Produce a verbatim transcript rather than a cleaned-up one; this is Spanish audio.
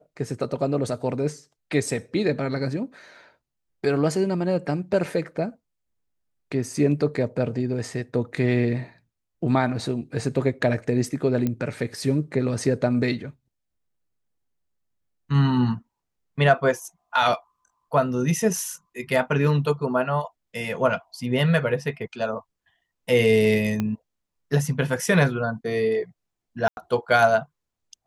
que se está tocando los acordes que se pide para la canción, pero lo hace de una manera tan perfecta que siento que ha perdido ese toque humano, ese, ese toque característico de la imperfección que lo hacía tan bello. Mm, mira, pues a- cuando dices que ha perdido un toque humano, eh, bueno, si bien me parece que, claro, eh, las imperfecciones durante la tocada